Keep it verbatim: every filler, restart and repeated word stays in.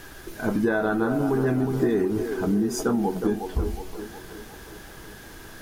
Abyarana n'umunyamideli Hamisa Mobetto.